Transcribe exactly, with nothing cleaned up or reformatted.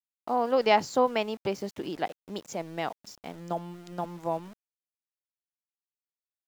Oh look, there are so many places to eat, like Meets and Melts and Nom Nom Vom.